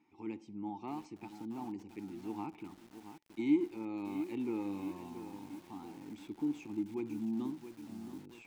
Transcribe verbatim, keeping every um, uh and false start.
relativement rares. Ces personnes-là, on les appelle des oracles. Et euh, elles, euh, enfin, elles se comptent sur les doigts d'une main, euh,